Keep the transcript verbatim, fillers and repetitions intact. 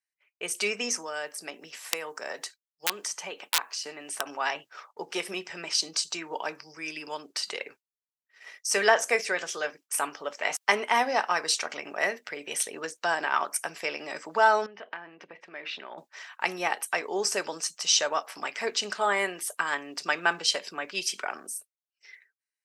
is, do these words make me feel good, want to take action in some way, or give me permission to do what I really want to do? So let's go through a little example of this. An area I was struggling with previously was burnout and feeling overwhelmed and a bit emotional. And yet I also wanted to show up for my coaching clients and my membership for my beauty brands.